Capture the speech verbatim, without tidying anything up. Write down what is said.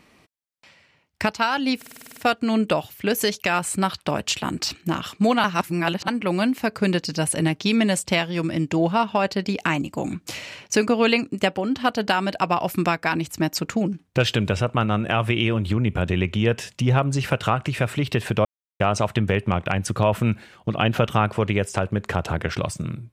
Katar liefert nun doch Flüssiggas nach Deutschland. Nach monatelangen Verhandlungen verkündete das Energieministerium in Doha heute die Einigung. Sönke Röhling, der Bund hatte damit aber offenbar gar nichts mehr zu tun. Das stimmt, das hat man an R W E und Uniper delegiert. Die haben sich vertraglich verpflichtet, für Deutschland Gas auf dem Weltmarkt einzukaufen. Und ein Vertrag wurde jetzt halt mit Katar geschlossen.